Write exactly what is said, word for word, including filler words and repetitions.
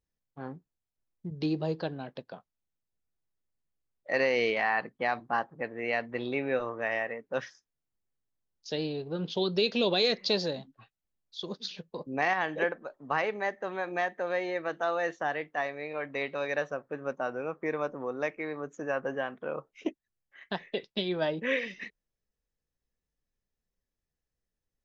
हाँ। डी भाई कर्नाटका। अरे यार क्या बात कर रही है यार, दिल्ली में होगा यार ये तो। सही एकदम, सो देख लो भाई अच्छे से, सोच लो। मैं हंड्रेड भाई, मैं तुम्हें मैं तुम्हें ये बताऊँ, ये सारे टाइमिंग और डेट वगैरह सब कुछ बता दूंगा, फिर मत बोलना कि मुझसे ज्यादा जान रहे हो। नहीं भाई।